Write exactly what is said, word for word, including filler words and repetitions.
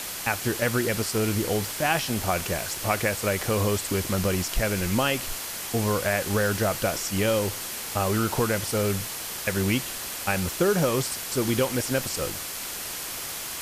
after every episode of the Old Fashioned Podcast, the podcast that I co-host with my buddies Kevin and Mike over at rare drop dot co. Uh, we record an episode every week. I'm the third host, so we don't miss an episode.